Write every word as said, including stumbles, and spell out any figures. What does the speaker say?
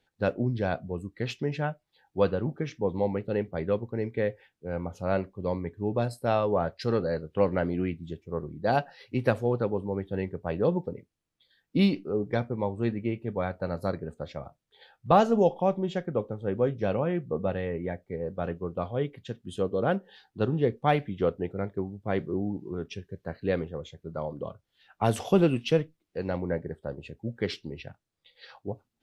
در اونجا بازو کشت میشه و در او کشت باز ما میتونیم پیدا بکنیم که مثلا کدام میکروب است و چرا در ادرار نمیروید دیگه چرا رویده. این تفاوت باز ما میتونیم که پیدا بکنیم. این گپ موضوع دیگه ای که باید در نظر گرفته شود. بعض اوقات میشه که دکتر صاحبای جراح برای یک برای گرده هایی که چرک بسیار دارن در اونجا یک پایپ ایجاد میکنن که اون پایپ او چرک تخلیه میشه به شکل دوامدار. از خود دو چرک نمونه گرفته میشه که او کشت میشه و